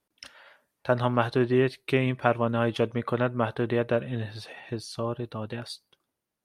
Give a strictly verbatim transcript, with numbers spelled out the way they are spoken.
تنها محدودیتی که این پروانهها ایجاد میکند محدودیت در انحصار داده است.